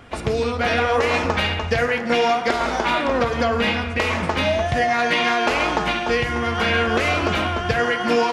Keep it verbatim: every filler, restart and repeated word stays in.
School bell ring, Derek Morgan and Doctor Ring Ding. Sing a ling a ling, sing a bell ring, Derek Morgan.